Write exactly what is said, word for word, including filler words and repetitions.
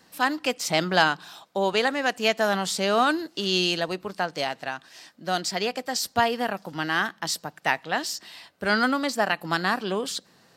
fan què et sembla, o ve la meva tieta de no sé on i la vull portar al teatre. Doncs seria aquest espai de recomanar espectacles, però no només de recomanar-los,